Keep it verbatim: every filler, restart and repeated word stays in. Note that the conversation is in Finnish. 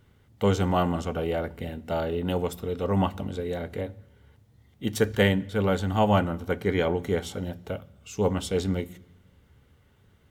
toisen maailmansodan jälkeen tai Neuvostoliiton romahtamisen jälkeen. Itse tein sellaisen havainnon tätä kirjaa lukiessani, että Suomessa esimerkiksi